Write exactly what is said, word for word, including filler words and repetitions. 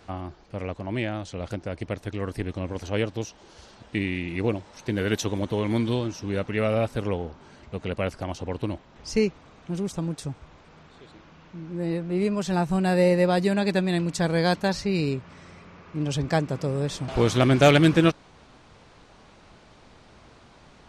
para la economía. O sea, la gente de aquí parece que lo recibe con los brazos abiertos y, y bueno, pues tiene derecho, como todo el mundo, en su vida privada a hacer lo, lo que le parezca más oportuno. Sí, nos gusta mucho. Sí, sí. Eh, vivimos en la zona de, de Bayona, que también hay muchas regatas y, y nos encanta todo eso. Pues lamentablemente no.